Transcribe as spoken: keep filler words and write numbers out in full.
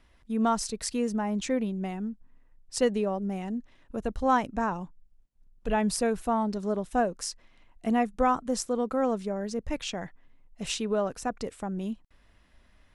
"You must excuse my intruding, ma'am," said the old man, with a polite bow, "but I'm so fond of little folks, and I've brought this little girl of yours a picture, if she will accept it from me."